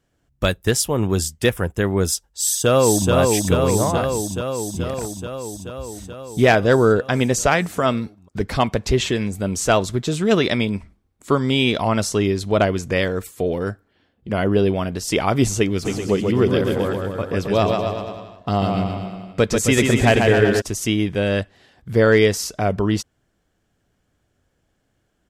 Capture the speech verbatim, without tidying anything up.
But this one was different. There was so, so much going so, on. So, so, yeah. so, so, so, so, yeah, there were, I mean, aside from the competitions themselves, which is really, I mean, for me, honestly, is what I was there for. You know, I really wanted to see, obviously, it was what, what you were there for as well. Um, but to but see the competitors, to see the various uh, baristas,